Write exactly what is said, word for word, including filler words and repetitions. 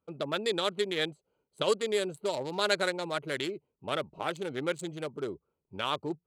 కొంతమంది north Indians south ఇండియన్స్తో అవమానకరంగా మాట్లాడి మన భాషను విమర్శించినప్పుడు నాకు